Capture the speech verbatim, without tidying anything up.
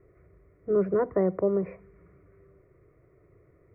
Нужна твоя помощь.